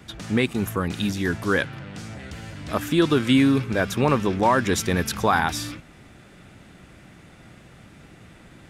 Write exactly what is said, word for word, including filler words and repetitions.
making for an easier grip. A field of view that's one of the largest in its class.